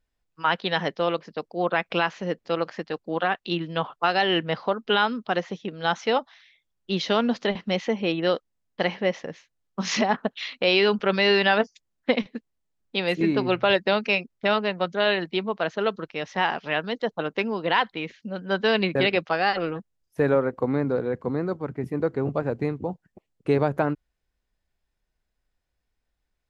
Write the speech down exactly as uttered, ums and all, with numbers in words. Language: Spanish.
máquinas de todo lo que se te ocurra, clases de todo lo que se te ocurra, y nos paga el mejor plan para ese gimnasio. Y yo en los tres meses he ido tres veces. O sea, he ido un promedio de una vez y me siento Sí, culpable. Tengo que, tengo que encontrar el tiempo para hacerlo porque, o sea, realmente hasta lo tengo gratis. No, no tengo ni siquiera que pagarlo. se lo recomiendo, le recomiendo porque siento que es un pasatiempo que es bastante